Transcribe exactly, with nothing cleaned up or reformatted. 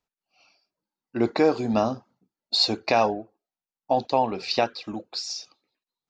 Le cœur humain, ce chaos, entend le fiat lux.